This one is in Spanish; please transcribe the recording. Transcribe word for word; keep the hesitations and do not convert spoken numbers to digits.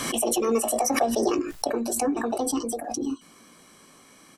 El seleccionado más exitoso fue el villano, que conquistó la competencia en cinco oportunidades.